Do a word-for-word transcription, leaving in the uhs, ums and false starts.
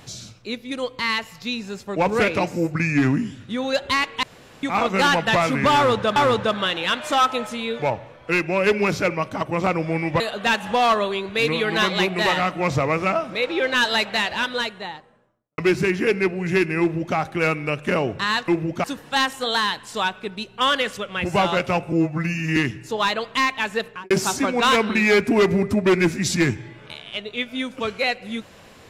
If you don't ask Jesus for grace, you will act you forgot that you borrowed the, borrowed the money. I'm talking to you. That's borrowing. Maybe you're not like that. Maybe you're not like that. I'm like that. I have to fast a lot so I could be honest with myself. So I don't act as if I have forgotten. And if you forget, you